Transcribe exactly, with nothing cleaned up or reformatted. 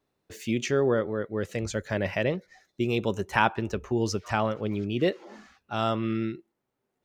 the future where, where, where things are kind of heading, being able to tap into pools of talent when you need it. Um,